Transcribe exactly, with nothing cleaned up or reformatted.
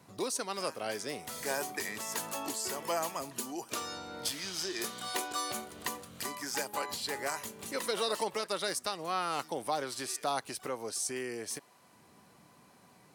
Duas semanas atrás, hein? Cadência, o samba mandou dizer. Quem quiser pode chegar. E o Feijoada Completa já está no ar, com vários destaques para você.